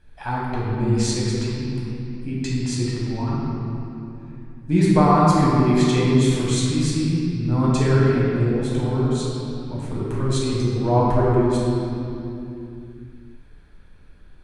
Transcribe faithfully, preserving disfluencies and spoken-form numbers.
Act of May sixteenth, eighteen sixty-one. These bonds can be exchanged for specie, military, and naval stores, or for the proceeds of raw produce.